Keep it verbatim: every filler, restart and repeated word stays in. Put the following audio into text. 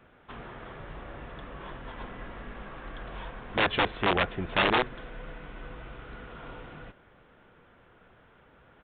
Let's just see what's inside it.